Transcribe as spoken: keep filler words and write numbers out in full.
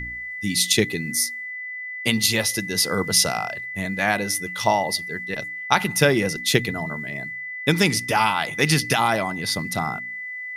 these chickens ingested this herbicide, and that is the cause of their death. I can tell you as a chicken owner, man, them things die. They just die on you sometimes.